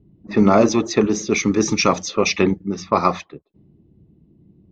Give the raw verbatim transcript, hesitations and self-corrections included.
nationalsozialistischen Wissenschaftsverständnis verhaftet.